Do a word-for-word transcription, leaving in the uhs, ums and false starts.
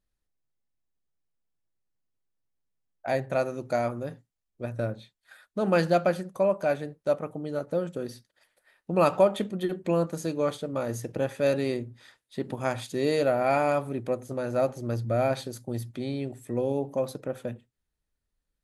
A entrada do carro, né? Verdade. Não, mas dá pra gente colocar, a gente dá pra combinar até os dois. Vamos lá, qual tipo de planta você gosta mais? Você prefere tipo rasteira, árvore, plantas mais altas, mais baixas, com espinho, flor? Qual você prefere?